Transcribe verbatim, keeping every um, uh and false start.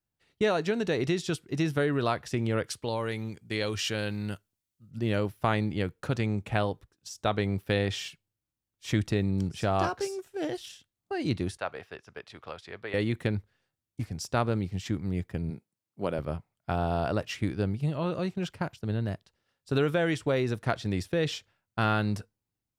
Yeah, like during the day, it is just, it is very relaxing. You're exploring the ocean, you know, find, you know, cutting kelp, stabbing fish, shooting sharks. Stabbing fish? Well, you do stab it if it's a bit too close to you. But yeah, you can, you can stab them, you can shoot them, you can, whatever, uh, electrocute them, you can, or, or you can just catch them in a net. So there are various ways of catching these fish, and